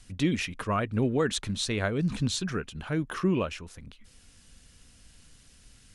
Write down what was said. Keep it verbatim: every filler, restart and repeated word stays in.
"You do," she cried. "No words can say how inconsiderate and how cruel I shall think you."